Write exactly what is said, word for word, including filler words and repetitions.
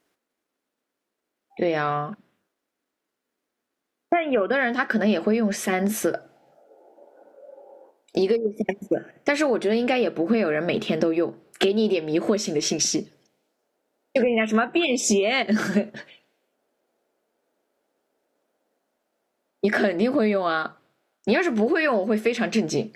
对呀，但有的人他可能也会用三次，一个月三次，但是我觉得应该也不会有人每天都用，给你一点迷惑性的信息，就跟你讲什么便携，你肯定会用啊。你要是不会用，我会非常震惊。